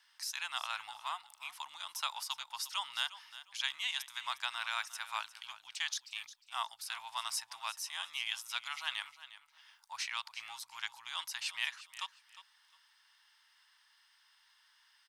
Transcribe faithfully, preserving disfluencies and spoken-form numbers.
Syrena alarmowa informująca osoby postronne, że nie jest wymagana reakcja walki lub ucieczki, a obserwowana sytuacja nie jest zagrożeniem. Ośrodki mózgu regulujące śmiech to